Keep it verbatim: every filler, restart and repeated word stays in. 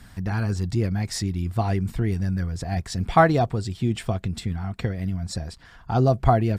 That as a D M X C D, Volume three, and then there was X. And Party Up was a huge fucking tune. I don't care what anyone says. I love Party Up.